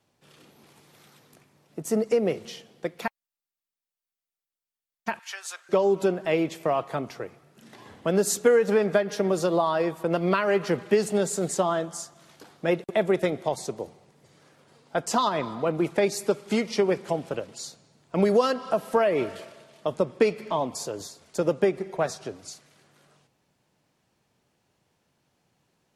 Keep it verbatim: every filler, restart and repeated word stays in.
It's an image that ca captures a golden age for our country, when the spirit of invention was alive and the marriage of business and science made everything possible. A time when we faced the future with confidence, and we weren't afraid of the big answers to the big questions.